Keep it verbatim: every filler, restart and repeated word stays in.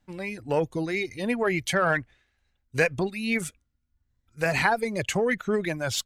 locally, anywhere you turn, that believe that having a Torrey Krug in this